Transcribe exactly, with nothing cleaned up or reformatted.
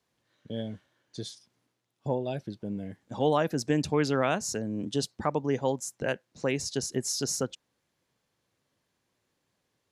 Yeah, just whole life has been there. The whole life has been Toys R Us, and just probably holds that place. Just it's just such